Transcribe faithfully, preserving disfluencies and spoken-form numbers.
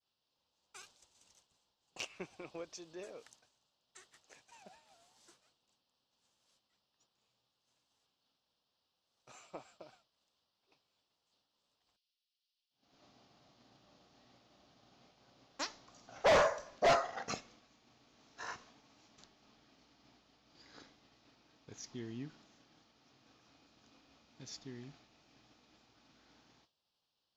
What'd you do? That scare you? That scare you?